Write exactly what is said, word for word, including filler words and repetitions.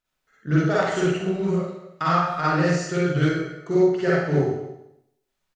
Le parc se trouve à à l'est de Copiapó.